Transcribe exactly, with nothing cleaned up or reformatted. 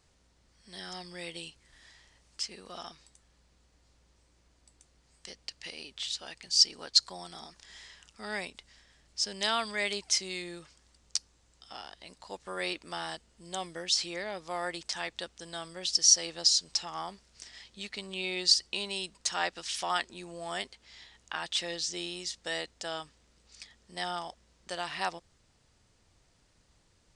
Now I'm ready to uh, fit the page so I can see what's going on. Alright, so now I'm ready to uh, incorporate my numbers here. I've already typed up the numbers to save us some time. You can use any type of font you want. I chose these, but uh, now that I have a